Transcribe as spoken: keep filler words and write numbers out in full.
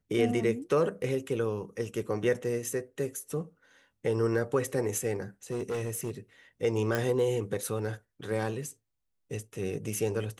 Y el Ujú. director es el que lo, el que convierte ese texto en una puesta en escena, ¿sí? Es decir, en imágenes, en personas reales, este, diciendo los